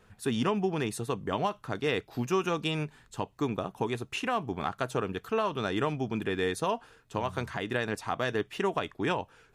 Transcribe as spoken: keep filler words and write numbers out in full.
그래서 이런 부분에 있어서 명확하게 구조적인 접근과 거기에서 필요한 부분, 아까처럼 이제 클라우드나 이런 부분들에 대해서 정확한 가이드라인을 잡아야 될 필요가 있고요.